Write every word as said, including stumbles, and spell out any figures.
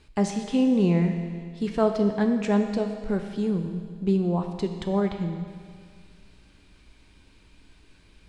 As he came near, he felt an undreamt-of perfume being wafted toward him.